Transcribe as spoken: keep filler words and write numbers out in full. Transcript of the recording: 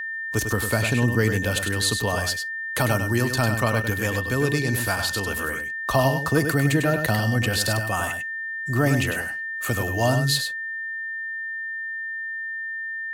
With professional-grade industrial supplies, count on real-time product availability and fast delivery. Call, click Grainger dot com, or just stop by. Grainger, for the ones